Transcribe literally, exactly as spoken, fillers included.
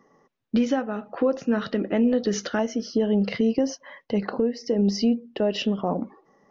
Dieser war kurz nach dem Ende des Dreißigjährigen Krieges der größte im süddeutschen Raum.